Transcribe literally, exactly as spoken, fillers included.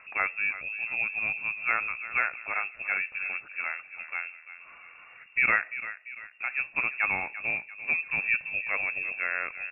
Guardi, molto molto strano, strano, guarda, magari ci sono strano, strano. Ira, ira, ira. Ma io sono chiaro, non non si è tu, ma voglio dire.